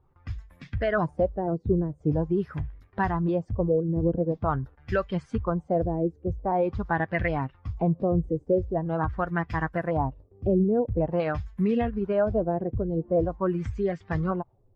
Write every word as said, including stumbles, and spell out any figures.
Pero acepta Ozuna así lo dijo. Para mí es como un nuevo reggaetón, lo que sí conserva es que está hecho para perrear, entonces es la nueva forma para perrear, el nuevo perreo. Mira el video de Barre con el pelo policía española.